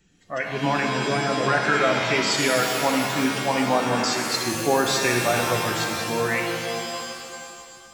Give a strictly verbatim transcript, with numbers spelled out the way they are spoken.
All right, good morning. We're going on the record on case C R twenty-two twenty-one dash sixteen twenty-four, State of Idaho versus Lori.